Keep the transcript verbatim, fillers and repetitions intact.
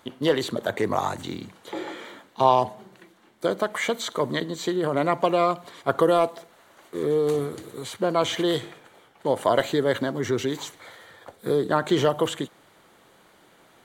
Měli jsme taky mládí. A to je tak všecko, mě nic jiného nenapadá, akorát e, jsme našli, no v archivech nemůžu říct, e, nějaký žákovský